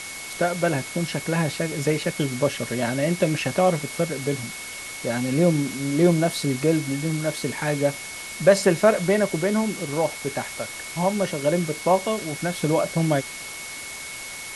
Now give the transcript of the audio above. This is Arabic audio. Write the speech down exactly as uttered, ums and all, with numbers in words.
المستقبل هتكون شكلها شك... زي شكل البشر، يعني انت مش هتعرف تفرق بينهم. يعني ليهم ليهم نفس الجلد، ليهم نفس الحاجة، بس الفرق بينك وبينهم الروح بتاعتك. هم شغالين بالطاقة وفي نفس الوقت هم